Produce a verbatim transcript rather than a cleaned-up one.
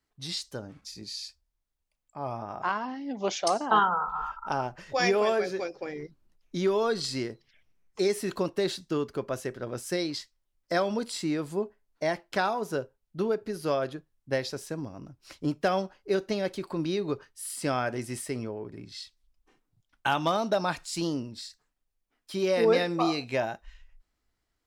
distantes. Ah. Ai, eu vou chorar. Ah. Ah. Quen, e, quen, hoje, quen, quen. e hoje, esse contexto todo que eu passei para vocês é o motivo, é a causa do episódio desta semana. Então, eu tenho aqui comigo, senhoras e senhores, Amanda Martins, que é Oi, minha amiga